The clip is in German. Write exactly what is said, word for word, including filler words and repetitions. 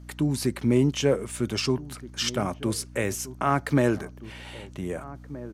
tausend Menschen für den Schutzstatus S angemeldet. Die